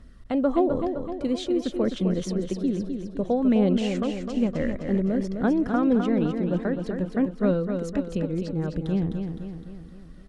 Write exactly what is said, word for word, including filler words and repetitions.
And behold, and behold to the shoes of fortune this was the cue. The whole man shrunk together, and the most uncommon journey through the hearts of the front row of the spectators now began.